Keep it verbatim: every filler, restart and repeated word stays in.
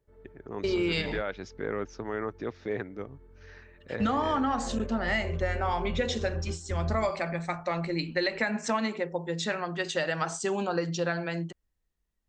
Non so se ti E... piace, spero insomma che non ti offendo. No, no, Eh, assolutamente, no, mi piace tantissimo, trovo che abbia fatto anche lì delle canzoni che può piacere o non piacere, ma se uno legge realmente